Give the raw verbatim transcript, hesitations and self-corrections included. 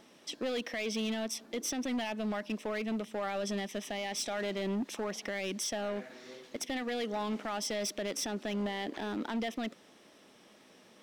It's really crazy. You know, it's it's something that I've been working for even before I was in F F A. I started in fourth grade, so it's been a really long process, but it's something that um, I'm definitely